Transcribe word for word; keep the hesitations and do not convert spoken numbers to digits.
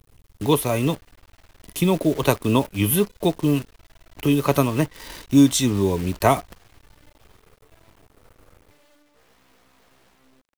ごさいのキノコオタクのゆずっこくんという方のね、YouTube を見た